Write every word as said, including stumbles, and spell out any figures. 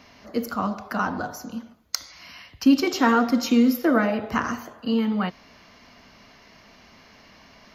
It's called God Loves Me. Teach a child to choose the right path and when.